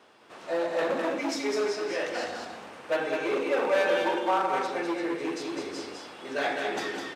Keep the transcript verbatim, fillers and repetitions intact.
And in these cases suggests that the area where the bookmark expenditure takes place is actually